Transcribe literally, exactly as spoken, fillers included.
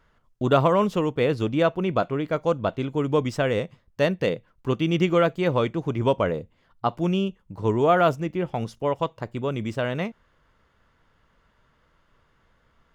উদাহৰণস্বৰূপে, যদি আপুনি বাতৰি কাকত বাতিল কৰিব বিচাৰে, তেন্তে প্ৰতিনিধিগৰাকীয়ে হয়তো সুধিব পাৰে, "আপুনি ঘৰুৱা ৰাজনীতিৰ সংস্পৰ্শত থাকিব নিবিচাৰেনে?"